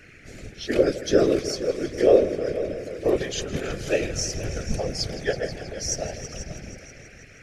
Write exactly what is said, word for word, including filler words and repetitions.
She was jealous of the girlfriend, polish on her face and the thoughts were getting in her sight.